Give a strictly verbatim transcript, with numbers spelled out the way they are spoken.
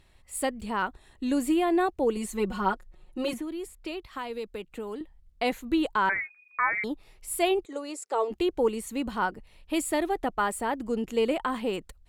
सध्या Louisiana police विभाग, Missouri state highway petrol, FBI आणि सेंट लुईस काउंटी पोलीस विभाग हे सर्व तपासात गुंतलेले आहेत.